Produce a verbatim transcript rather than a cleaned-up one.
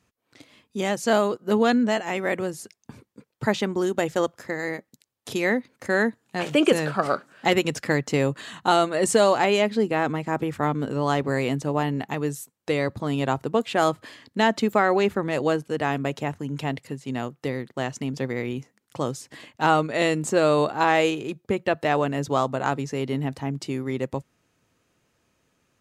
Yeah, so the one that I read was Prussian Blue by Philip Kerr. Kerr? Kerr? I think it's uh, Kerr. I think it's Kerr too. Um, so I actually got my copy from the library, and so when I was there pulling it off the bookshelf, not too far away from it was The Dime by Kathleen Kent, because, you know, their last names are very close. Um, and so I picked up that one as well, but obviously I didn't have time to read it before.